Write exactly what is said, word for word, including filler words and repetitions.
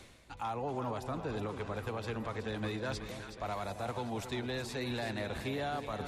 Algo, bueno, bastante de lo que parece va a ser un paquete de medidas para abaratar combustibles y la energía a partir